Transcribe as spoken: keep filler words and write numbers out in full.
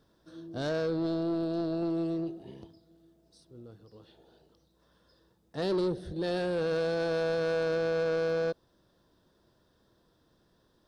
آمين. بسم الله الرحمن الرحيم. ألف لام